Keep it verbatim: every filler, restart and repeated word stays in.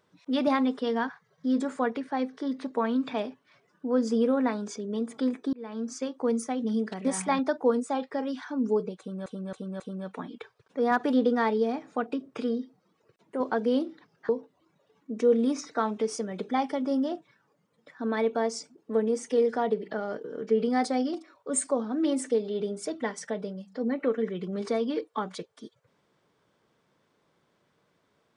ये ध्यान रखिएगा ये जो पैंतालीस की जो पॉइंट है वो जीरो लाइन से मेन स्केल की लाइन से कोइंसाइड नहीं कर रहा है। किस लाइन तक कोइंसाइड कर रही है हम वो देखेंगे फिंगर फिंगर फिंगर पॉइंट। तो यहाँ पे रीडिंग आ रही है तैंतालीस। तो अगेन तो जो लीस्ट काउंट से मल्टीप्लाई कर देंगे हमारे पास वर्नियर स्केल का रीडिंग आ जाएगी, उसको हम मेन स्केल रीडिंग से प्लस कर देंगे तो हमें टोटल रीडिंग मिल जाएगी ऑब्जेक्ट की।